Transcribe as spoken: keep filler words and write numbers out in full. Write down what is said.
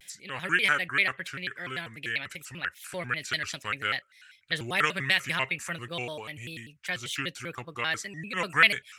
You know, Harvey had a great opportunity early on in the game. I think from like four minutes in or something like that. There's a wide open Matthew Hoppe in front of the goal, and he tries to shoot it through a couple guys. And, you know, granted,